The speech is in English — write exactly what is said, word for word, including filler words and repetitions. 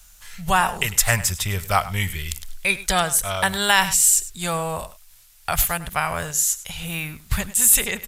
well, intensity of that movie. It does, um, unless you're a friend of ours who went to see it